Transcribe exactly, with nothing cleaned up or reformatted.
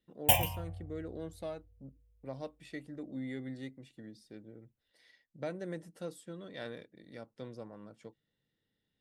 Orada sanki böyle on saat rahat bir şekilde uyuyabilecekmiş gibi hissediyorum. Ben de meditasyonu yani yaptığım zamanlar çok